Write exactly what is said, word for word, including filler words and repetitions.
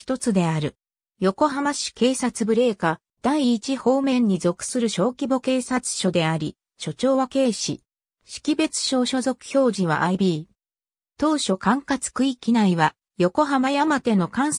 一つである。横浜市警察部零課第一方面に属する小規模警察署であり、署長は警視。識別証所属表示は アイビー。当署管轄区域内は横浜山手の関